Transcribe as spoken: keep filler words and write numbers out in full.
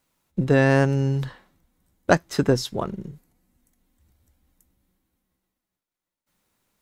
Then back to this one.